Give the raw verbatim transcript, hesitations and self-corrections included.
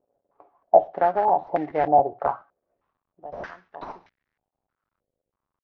Es troba a Centreamèrica: vessant pacífic.